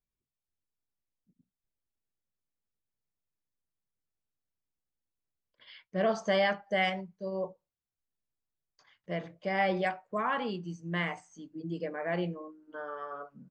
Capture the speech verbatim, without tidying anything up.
Però stai attento perché gli acquari dismessi, quindi che magari non,